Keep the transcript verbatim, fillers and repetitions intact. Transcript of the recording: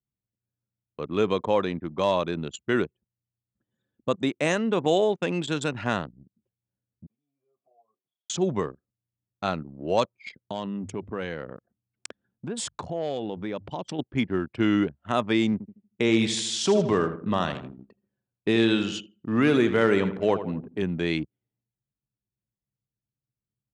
but live according to God in the Spirit. But the end of all things is at hand. Sober and watch unto prayer. This call of the Apostle Peter to having a sober mind is really very important in the